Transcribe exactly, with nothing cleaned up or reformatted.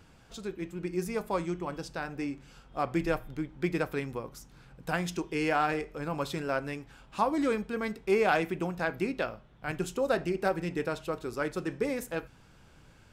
So that it will be easier for you to understand the uh, big, data, big, big data frameworks. Thanks to A I, you know, machine learning, how will you implement A I if you don't have data? And to store that data, we need data structures, right? So the base